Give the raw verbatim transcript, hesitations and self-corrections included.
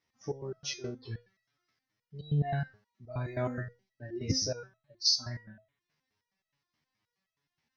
Four children: Nina, Bayard, Melissa, and Simon.